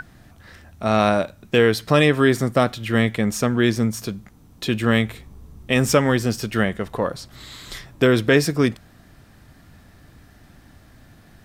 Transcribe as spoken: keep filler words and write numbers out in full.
Uh, there's plenty of reasons not to drink, and some reasons to to drink, and some reasons to drink, of course. There's basically